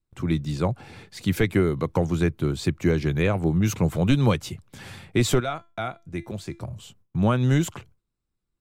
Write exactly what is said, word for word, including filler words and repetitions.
tous les dix ans, ce qui fait que bah, quand vous êtes septuagénaire, vos muscles ont fondu de moitié. Et cela a des conséquences. Moins de muscles,